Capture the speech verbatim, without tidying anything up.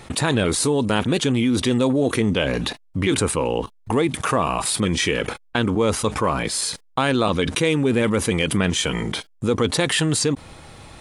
Tano sword that Mitchum used in The Walking Dead. Beautiful, great craftsmanship, and worth the price. I love it. Came with everything it mentioned. The protection symbol.